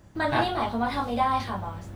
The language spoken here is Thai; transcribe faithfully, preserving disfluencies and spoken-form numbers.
มันไม่ได้หมายความว่าทำไม่ได้ค่ะบอส